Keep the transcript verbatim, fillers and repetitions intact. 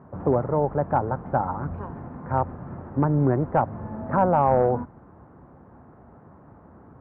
ตัวโรคและการรักษาครับมันเหมือนกับถ้าเรา